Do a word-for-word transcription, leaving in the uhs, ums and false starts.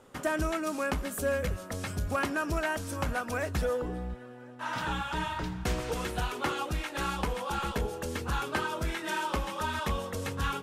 Tanulu mwempise Bwana mula tula mwejo